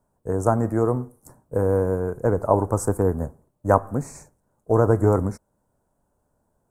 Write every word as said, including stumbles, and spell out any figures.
E, zannediyorum e, evet Avrupa seferini yapmış, orada görmüş.